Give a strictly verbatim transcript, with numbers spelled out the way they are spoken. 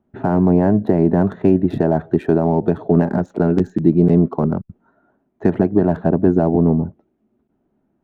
فرمایند جدیداً خیلی شلخته شدم و به خونه اصلا رسیدگی نمی‌کنم. تفلک بالاخره به زبون اومد.